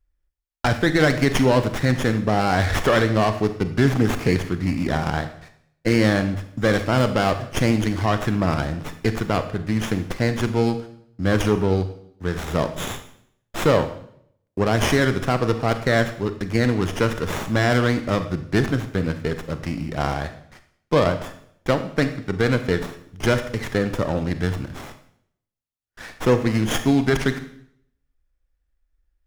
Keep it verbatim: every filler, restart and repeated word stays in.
I figured I'd get you all's attention by starting off with the business case for D E I, and that it's not about changing hearts and minds. It's about producing tangible, measurable results. So, what I shared at the top of the podcast, again, was just a smattering of the business benefits of D E I, but don't think that the benefits just extend to only business. So if we use school district